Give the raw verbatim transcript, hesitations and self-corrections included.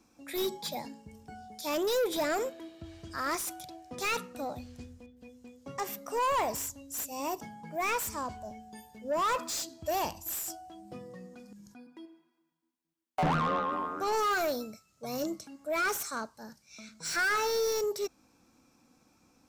Creature, can you jump? Asked Tadpole. Of course, said Grasshopper. Watch this. Boing went Grasshopper high into